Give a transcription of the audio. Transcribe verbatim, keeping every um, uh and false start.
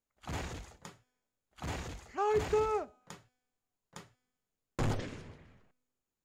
Leute!